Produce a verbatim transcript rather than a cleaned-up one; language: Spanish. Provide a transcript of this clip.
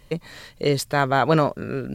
Estaba, bueno,